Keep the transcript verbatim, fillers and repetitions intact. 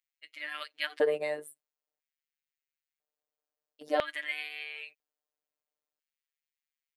Do you know what yodeling is? Yodeling.